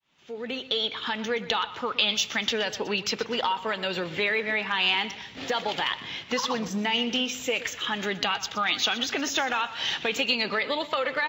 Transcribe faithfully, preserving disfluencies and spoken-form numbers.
forty-eight hundred dot per inch printer. That's what we typically offer, and those are very, very high end. Double that. This one's ninety-six hundred dots per inch. So I'm just going to start off by taking a great little photograph.